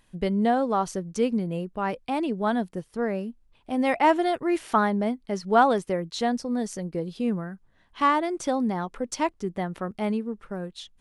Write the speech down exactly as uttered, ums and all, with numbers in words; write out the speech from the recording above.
been no loss of dignity by any one of the three, and their evident refinement, as well as their gentleness and good humor, had until now protected them from any reproach.